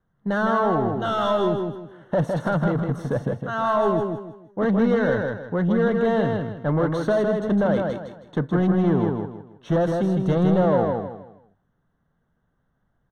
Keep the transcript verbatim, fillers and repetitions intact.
No, no, as Tommy would say. No, we're here, we're here again, and we're excited tonight to bring you Jesse Dano.